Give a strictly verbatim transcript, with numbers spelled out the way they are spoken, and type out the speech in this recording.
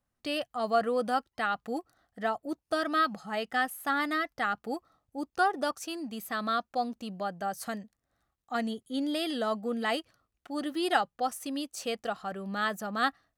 चोट्टे अवरोधक टापु र उत्तरमा भएका साना टापु उत्तर दक्षिण दिशामा पङ्क्तिबद्ध छन्, अनि यिनले लगुनलाई पूर्वी र पश्चिमी क्षेत्रहरूमाझमा